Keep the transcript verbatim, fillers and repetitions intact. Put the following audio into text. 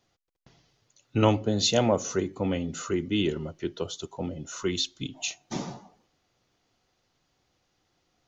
Non pensiamo a free come in free beer, ma piuttosto come in free speech.